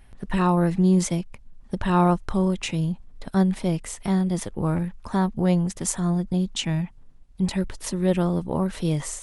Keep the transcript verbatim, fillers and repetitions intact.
the power of music, the power of poetry, to unfix and, as it were, clap wings to solid nature, interprets the riddle of Orpheus,